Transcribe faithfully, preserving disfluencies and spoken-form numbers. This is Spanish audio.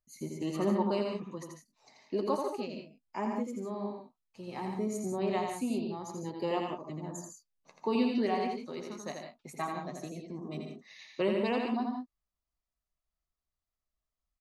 se, se le sale un poco de presupuesto. La cosa que antes no, que antes no era así, ¿no? Sino que era por temas coyunturales y todo eso, o sea, estamos así en este momento. Pero espero que más